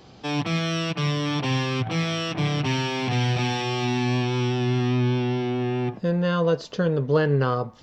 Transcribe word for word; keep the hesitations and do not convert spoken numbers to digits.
And now let's turn the blend knob.